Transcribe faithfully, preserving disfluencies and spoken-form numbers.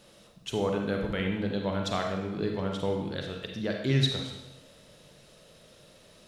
Thor, den der på banen, den der, hvor han takler den ud, ikke? Hvor han står ud. Altså, jeg elsker